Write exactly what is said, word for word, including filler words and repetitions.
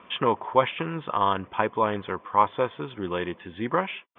Additional questions on pipelines or processes related to ZBrush?